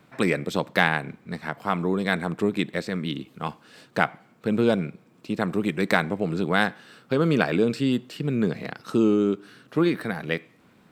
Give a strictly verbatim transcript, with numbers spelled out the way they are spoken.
เปลี่ยนประสบการณ์นะครับความรู้ในการทำธุรกิจ เอส เอ็ม อี เนาะกับเพื่อนๆที่ทำธุรกิจด้วยกันเพราะผมรู้สึกว่าเฮ้ยมันมีหลายเรื่องที่ที่มันเหนื่อยอ่ะคือธุรกิจขนาดเล็ก